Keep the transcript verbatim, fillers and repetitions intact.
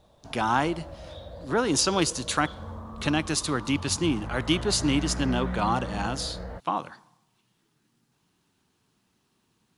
guide, really in some ways to tra- connect us to our deepest need. Our deepest need is to know God as Father.